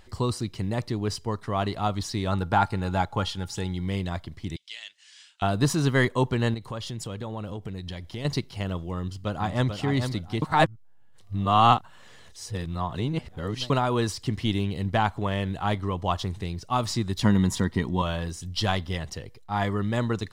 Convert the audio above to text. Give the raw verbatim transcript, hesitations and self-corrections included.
closely connected with sport karate? Obviously, on the back end of that question of saying you may not compete again. Uh, this is a very open-ended question, so I don't want to open a gigantic can of worms, but I am but curious I am, to get... I, not when I was competing and back when I grew up watching things, obviously the tournament circuit was gigantic. I remember the